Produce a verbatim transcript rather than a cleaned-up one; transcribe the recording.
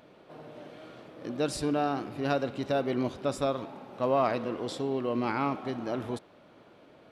درسنا في هذا الكتاب المختصر قواعد الأصول ومعاقد الفصول.